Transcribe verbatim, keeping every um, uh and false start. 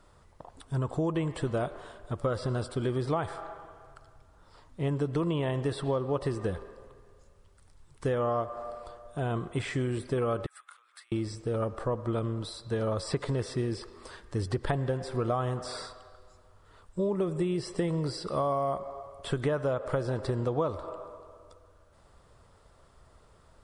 And according to that, a person has to live his life. In the dunya, in this world, what is there? There are um, issues, there are difficulties, there are problems, there are sicknesses, there's dependence, reliance. All of these things are together present in the world.